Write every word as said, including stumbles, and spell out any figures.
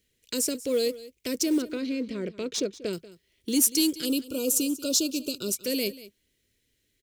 आसा पळय ताचें म्हाका हें धाडपाक शकता लिस्टींग आनी प्रायसींग कशें कितें आसतलें